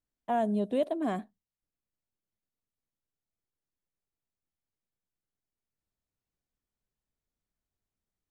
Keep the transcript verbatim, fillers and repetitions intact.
À, nhiều tuyết lắm hả?